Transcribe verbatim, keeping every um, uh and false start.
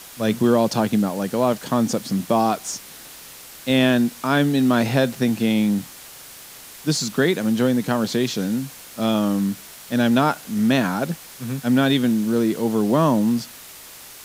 like we were all talking about, like a lot of concepts and thoughts. And I'm in my head thinking, this is great. I'm enjoying the conversation. Um, and I'm not mad. Mm-hmm. I'm not even really overwhelmed.